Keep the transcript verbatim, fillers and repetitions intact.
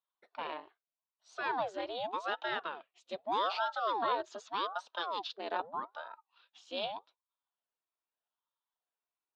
С самой зари Незабеда степные жители занимаются своей бесконечной работой. Сеять,